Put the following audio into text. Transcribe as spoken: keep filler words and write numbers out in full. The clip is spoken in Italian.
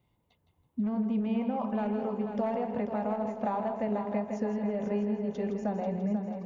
Nondimeno la loro vittoria preparò la strada per la creazione del Regno di Gerusalemme.